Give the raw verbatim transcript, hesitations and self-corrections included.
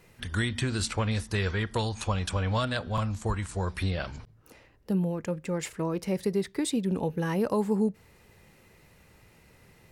Agreed to this twentieth day of April twenty twenty-one at one forty-four p m De moord op George Floyd heeft de discussie doen oplaaien over hoe